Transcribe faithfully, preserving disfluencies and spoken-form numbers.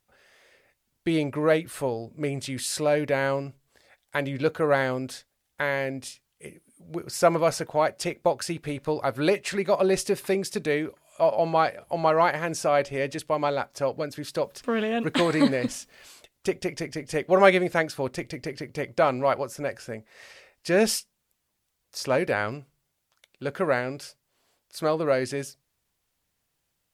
being grateful means you slow down and you look around, and it, some of us are quite tick boxy people. I've literally got a list of things to do on my on my right hand side here, just by my laptop, once we've stopped Brilliant. recording this. Tick, tick, tick, tick, tick. What am I giving thanks for? Tick, tick, tick, tick, tick. Done. Right, what's the next thing? Just slow down, look around, smell the roses,